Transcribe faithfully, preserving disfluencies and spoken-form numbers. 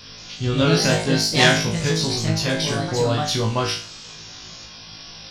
You'll notice that this, the actual pixels and the texture correlate to a much